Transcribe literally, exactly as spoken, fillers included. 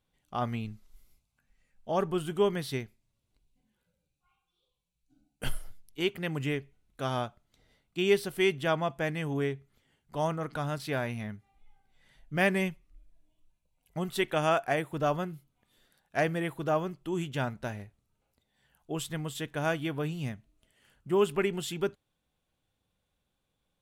آمین۔ اور بزرگوں میں سے ایک نے مجھے کہا کہ یہ سفید جامہ پہنے ہوئے کون اور کہاں سے آئے ہیں؟ میں نے ان سے کہا اے خداوند اے میرے خداوند تو ہی جانتا ہے۔ اس نے مجھ سے کہا یہ وہی ہیں جو اس بڑی مصیبت